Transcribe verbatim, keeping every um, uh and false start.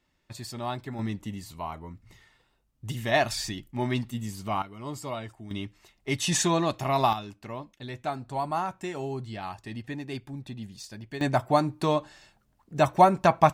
ci sono anche momenti di svago. Diversi momenti di svago, non solo alcuni. E ci sono, tra l'altro, le tanto amate o odiate, dipende dai punti di vista, dipende da quanto, da quanta